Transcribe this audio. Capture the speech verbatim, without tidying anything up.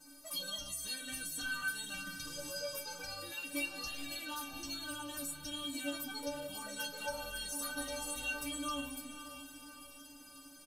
todo se les adelantó. La gente de la cuadra la estrella con la cabeza decía que no.